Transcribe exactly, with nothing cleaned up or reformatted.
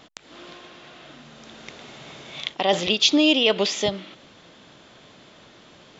различные ребусы